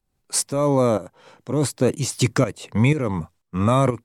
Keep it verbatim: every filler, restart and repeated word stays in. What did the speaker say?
стала просто истекать миром на руки